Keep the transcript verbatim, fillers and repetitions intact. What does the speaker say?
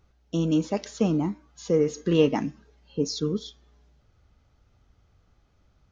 En esa escena se despliegan Jesús,